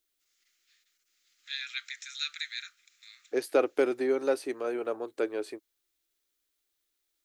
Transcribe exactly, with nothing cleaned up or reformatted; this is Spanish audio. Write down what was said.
¿Me repites la primera, por favor? Estar perdido en la cima de una montaña sin